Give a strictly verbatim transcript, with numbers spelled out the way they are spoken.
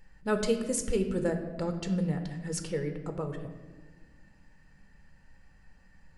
Now take this paper that Doctor Manette has carried about him.